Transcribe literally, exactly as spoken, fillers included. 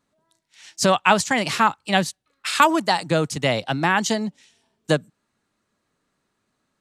So I was trying to think, how, you know, how would that go today? Imagine the